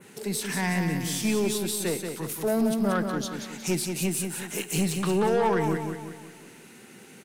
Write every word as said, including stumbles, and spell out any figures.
His hand and heals the sick, performs miracles, his, his, his glory